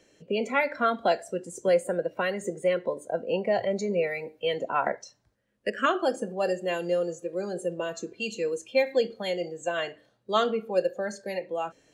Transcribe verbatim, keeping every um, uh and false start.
The entire complex would display some of the finest examples of Inca engineering and art. The complex of what is now known as the ruins of Machu Picchu was carefully planned and designed long before the first granite block